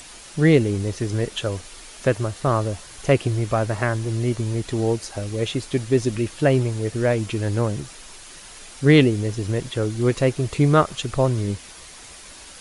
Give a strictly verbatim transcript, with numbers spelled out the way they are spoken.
"Really, Missus Mitchell," said my father, taking me by the hand and leading me towards her, where she stood visibly flaming with rage and annoyance. "Really, Missus Mitchell, you are taking too much upon you."